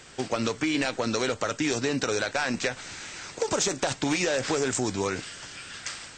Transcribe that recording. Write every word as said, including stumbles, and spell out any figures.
cuando opina, cuando ve los partidos dentro de la cancha. ¿Cómo proyectas tu vida después del fútbol?